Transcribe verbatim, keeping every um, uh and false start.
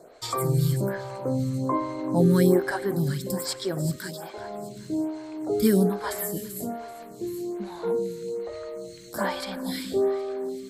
思い浮かぶのは愛しき面影。手を伸ばす。もう帰れない。